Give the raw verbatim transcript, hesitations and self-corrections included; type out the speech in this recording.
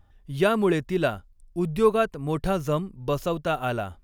यामुळे तिला उद्योगात मोठा जम बसवता आला.